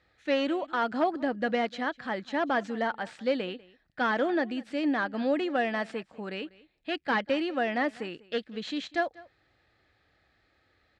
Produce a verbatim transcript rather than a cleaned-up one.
फेरू आघौग धबधब्याच्या खालच्या बाजूला असलेले कारो नदीचे नागमोडी वळणाचे खोरे हे काटेरी वळणाचे एक विशिष्ट